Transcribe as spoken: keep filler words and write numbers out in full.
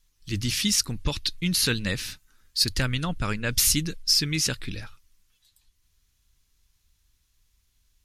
L'édifice comporte une seule nef, se terminant par une abside semi-circulaire.